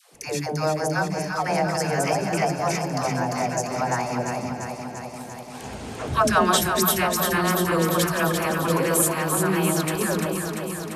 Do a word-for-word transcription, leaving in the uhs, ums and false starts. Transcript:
Tésén dolgoznak, amelyek közül az egyiket Washingtonnal tervezik aláírni. Hatalmas füstszerszerelem globus karakterból összeáll, amelyet